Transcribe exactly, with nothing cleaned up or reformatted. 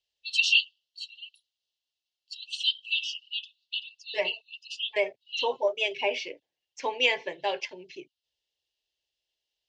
尤其是从从饭开始的那种那种阶段，就是对，从和面开始，从面粉到成品。